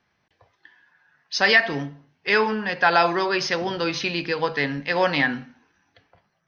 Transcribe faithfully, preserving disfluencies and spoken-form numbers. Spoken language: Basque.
Saiatu, ehun eta laurogei segundo isilik egoten, egonean.